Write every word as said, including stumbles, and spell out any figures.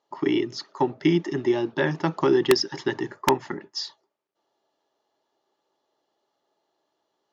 Queens compete in the Alberta Colleges Athletic Conference.